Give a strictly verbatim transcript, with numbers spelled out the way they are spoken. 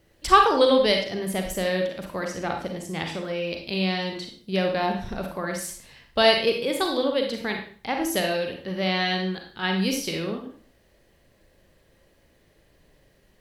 Talk a little bit in this episode, of course, about fitness naturally and yoga, of course, but it is a little bit different episode than I'm used to.